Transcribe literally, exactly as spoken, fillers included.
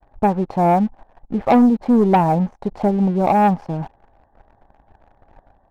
Very Tom, you've only two lines to tell me your answer.